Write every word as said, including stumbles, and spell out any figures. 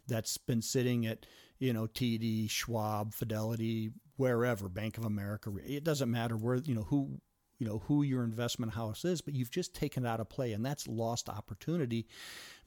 that's been sitting at, you know, T D, Schwab, Fidelity, wherever, Bank of America. It doesn't matter where, you know, who, you know, who your investment house is, but you've just taken it out of play, and that's lost opportunity